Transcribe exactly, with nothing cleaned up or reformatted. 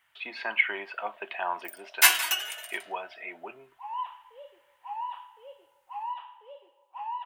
few centuries of the town's existence. It was a wooden